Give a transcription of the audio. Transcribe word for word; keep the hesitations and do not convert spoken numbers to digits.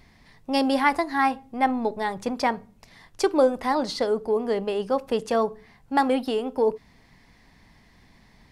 Ngày mười hai tháng hai năm một nghìn chín trăm, chúc mừng tháng lịch sử của người Mỹ gốc Phi Châu, màn biểu diễn của